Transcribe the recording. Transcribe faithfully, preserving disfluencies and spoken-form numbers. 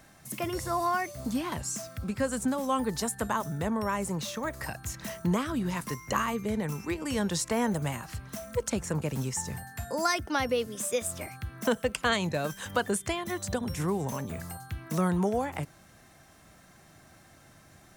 It's getting so hard? Yes, because it's no longer just about memorizing shortcuts. Now you have to dive in and really understand the math. It takes some getting used to. Like my baby sister. Kind of, but the standards don't drool on you. Learn more at